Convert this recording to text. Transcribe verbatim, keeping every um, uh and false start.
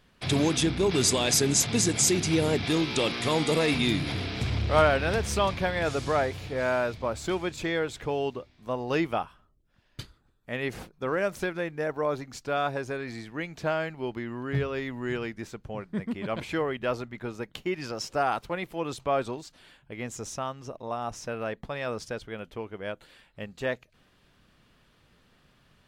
Towards your builder's licence, visit c t i build dot com dot a u. Righto, now that song coming out of the break uh, is by Silverchair. It's called The Lever. And if the round seventeen N A B Rising Star has that as his ringtone, we'll be really, really disappointed in the kid. I'm sure he doesn't, because the kid is a star. twenty-four disposals against the Suns last Saturday. Plenty of other stats we're going to talk about. And Jack,